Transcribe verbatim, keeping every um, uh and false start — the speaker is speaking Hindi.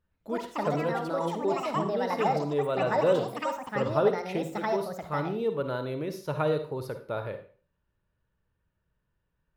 कुछ संरचनाओं को छूने से होने वाला दर्द प्रभावित क्षेत्र को स्थानीय बनाने में सहायक हो सकता है।